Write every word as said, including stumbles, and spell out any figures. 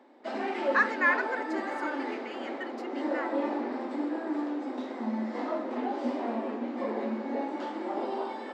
அது நடந்துருச்சுன்னு சொல்லிக்கிட்டே எந்திரிச்சு நின்னாங்க.